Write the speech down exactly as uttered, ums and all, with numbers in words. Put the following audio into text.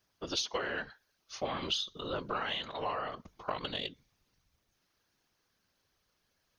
of the square forms the Brian Lara Promenade.